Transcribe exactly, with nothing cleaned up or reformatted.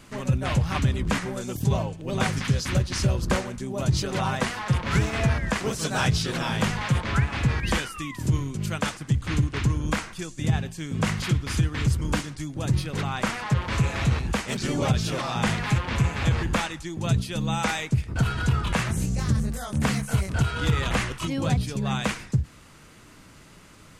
Wanna know how many people in the flow will like to just let yourselves go and do what you like? Yeah, what's tonight's your night? Just eat food, try not to be crude or rude. Kill the attitude, chill the serious mood and do what you like. And do what you like. Everybody do what you like. See guys and girls dancing. Yeah, do, do what, what you like. like.